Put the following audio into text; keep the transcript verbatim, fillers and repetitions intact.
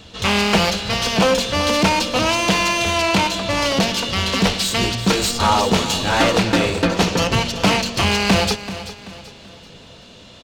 Sleepless hours, night and day.